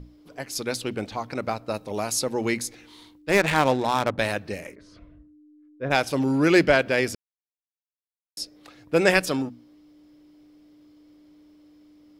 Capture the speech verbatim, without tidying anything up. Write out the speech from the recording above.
Exodus, we've been talking about that the last several weeks, they had had a lot of bad days. They had some really bad days. Then they had some